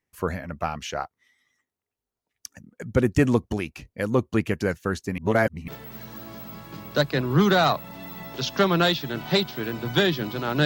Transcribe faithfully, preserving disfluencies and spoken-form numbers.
for hitting a bomb shot. But it did look bleak. It looked bleak after that first inning. What I mean, that can root out discrimination and hatred and divisions in our nation.